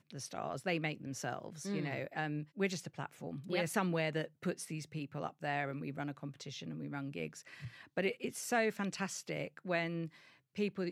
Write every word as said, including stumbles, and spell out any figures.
the stars. They make themselves, mm. you know. Um, we're just a platform. Yep. We're somewhere that puts these people up there, and we run a competition and we run gigs. But it, it's so fantastic when people